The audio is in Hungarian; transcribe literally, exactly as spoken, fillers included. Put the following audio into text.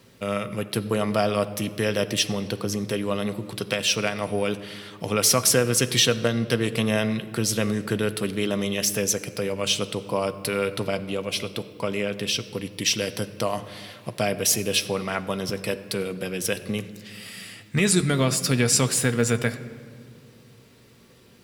vagy több olyan vállalati példát is mondtak az interjú alanyok a kutatás során, ahol, ahol a szakszervezet is ebben tevékenyen közreműködött, vagy véleményezte ezeket a javaslatokat, további javaslatokkal élt, és akkor itt is lehetett a, a párbeszédes formában ezeket bevezetni. Nézzük meg azt, hogy a szakszervezetek